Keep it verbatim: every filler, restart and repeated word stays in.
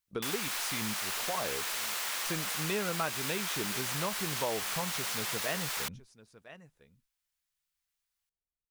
Belief seems required, since mere imagination does not involve consciousness of anything.